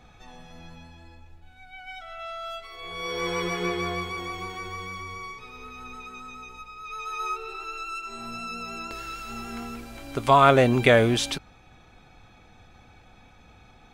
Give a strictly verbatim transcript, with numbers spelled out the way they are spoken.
The violin goes to